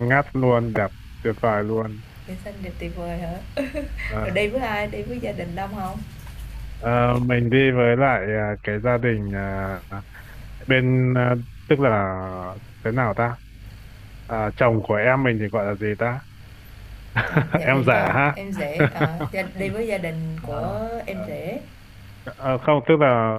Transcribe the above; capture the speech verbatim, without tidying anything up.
Ngắt luôn, đẹp tuyệt vời luôn. Cây xanh đẹp tuyệt vời hả? À. Rồi đi với ai? Đi với gia đình đông không? À, mình đi với lại à, cái gia đình à, bên à, tức là thế nào ta? À, chồng của em mình thì gọi là gì ta? Dạ Em em rể chồng ha? em rể à, gia- đi với gia đình của em À, rể. à, không, tức là